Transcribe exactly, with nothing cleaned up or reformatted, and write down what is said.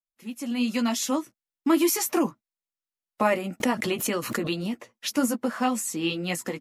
Действительно ее нашел? Мою сестру? Парень так летел в кабинет, что запыхался и несколько